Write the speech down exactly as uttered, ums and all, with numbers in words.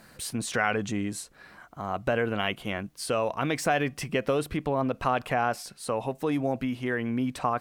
and strategies uh, better than I can. So I'm excited to get those people on the podcast. So hopefully you won't be hearing me talk